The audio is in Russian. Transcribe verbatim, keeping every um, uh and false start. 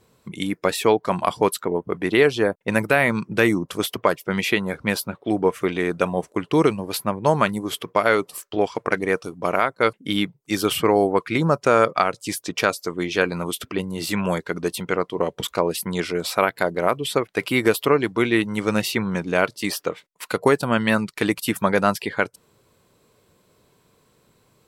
и поселкам Охотского побережья. Иногда им дают выступать в помещениях местных клубов или домов культуры, но в основном они выступают в плохо прогретых бараках, и из-за сурового климата артисты часто выезжали на выступления зимой, когда температура опускалась ниже сорока градусов. Такие гастроли были невыносимыми для артистов. В какой-то момент коллектив магаданских артистов